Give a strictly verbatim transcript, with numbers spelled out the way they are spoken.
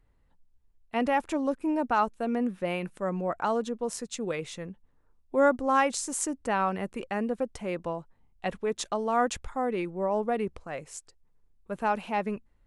and after looking about them in vain for a more eligible situation, were obliged to sit down at the end of a table at which a large party were already placed, without having